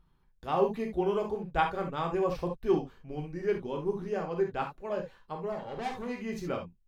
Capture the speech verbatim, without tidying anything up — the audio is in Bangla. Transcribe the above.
কাউকে কোনো রকম টাকা না দেওয়া সত্ত্বেও মন্দিরের গর্ভগৃহে আমাদের ডাক পড়ায় আমরা অবাক হয়ে গিয়েছিলাম!